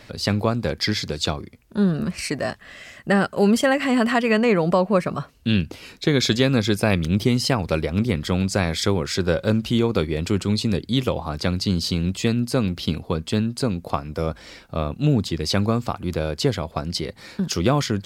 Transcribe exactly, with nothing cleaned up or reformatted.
相关的知识的教育。嗯，是的。那我们先来看一下它这个内容包括什么。嗯，这个时间呢是在明天下午的两点钟，在首尔市的 N P O 的援助中心的一楼哈，将进行捐赠品或捐赠款的呃募集的相关法律的介绍环节，主要是